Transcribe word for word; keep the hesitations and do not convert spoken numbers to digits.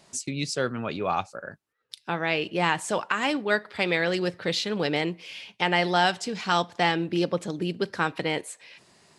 It's who you serve and what you offer. All right. Yeah. So I work primarily with Christian women, and I love to help them be able to lead with confidence,